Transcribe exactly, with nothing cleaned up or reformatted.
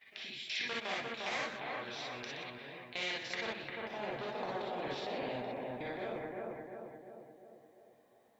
He's chewing on the cardboard or something, and it's going to be kind of difficult to understand. Here we go.